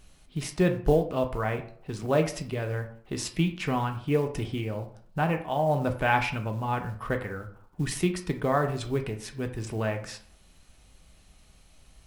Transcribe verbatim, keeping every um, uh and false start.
He stood bolt upright, his legs together, his feet drawn heel to heel, not at all in the fashion of a modern cricketer, who seeks to guard his wickets with his legs.